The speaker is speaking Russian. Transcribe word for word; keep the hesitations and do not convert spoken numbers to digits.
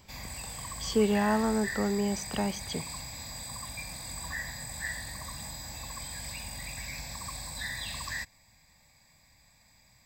сериал анатомия страсти.